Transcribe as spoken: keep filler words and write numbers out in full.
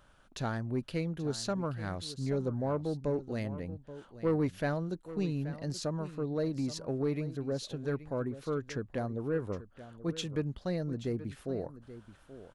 time we came to a summer house near the marble boat landing, where we found the Queen and some of her ladies awaiting the rest of their party for a trip down the river, which had been planned the day before.